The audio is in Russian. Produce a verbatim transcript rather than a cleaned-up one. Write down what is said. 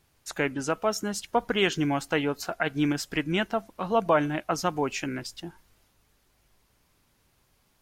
Кибернетическая безопасность по-прежнему остается одним из предметов глобальной озабоченности.